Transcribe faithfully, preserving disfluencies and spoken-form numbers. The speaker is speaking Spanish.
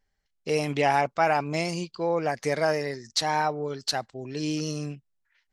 en viajar para México, la tierra del Chavo, el Chapulín,